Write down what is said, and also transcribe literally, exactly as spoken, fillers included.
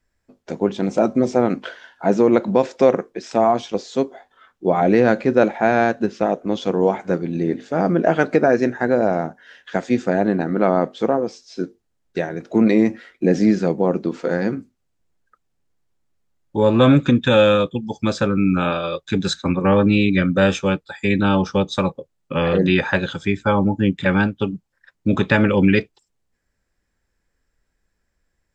تاكلش. انا ساعات مثلا عايز اقول لك بفطر الساعة عشرة الصبح، وعليها كده لحد الساعة اتناشر واحدة بالليل. فمن الاخر كده عايزين حاجة خفيفة يعني نعملها بسرعة، بس يعني تكون ايه، لذيذة برضو، فاهم؟ والله ممكن ت- تطبخ مثلا آه، كبدة اسكندراني جنبها شوية طحينة وشوية سلطة. آه، حلو. دي حاجة خفيفة. وممكن كمان تطبخ، ممكن تعمل أومليت.